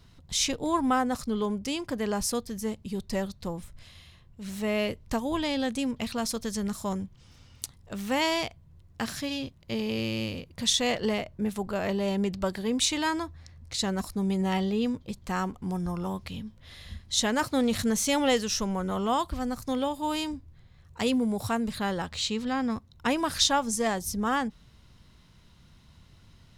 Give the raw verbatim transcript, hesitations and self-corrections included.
שיעור מה אנחנו לומדים כדי לעשות את זה יותר טוב. ותראו לילדים איך לעשות את זה נכון. והכי אה, קשה למבוגר, למתבגרים שלנו, כשאנחנו מנהלים איתם מונולוגים. שאנחנו נכנסים לאיזשהו מונולוג, ואנחנו לא רואים האם הוא מוכן בכלל להקשיב לנו, האם עכשיו זה הזמן.